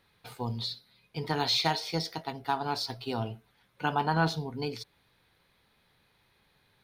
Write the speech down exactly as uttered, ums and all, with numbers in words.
fons, entre les xàrcies que tancaven el sequiol, remenant els mornells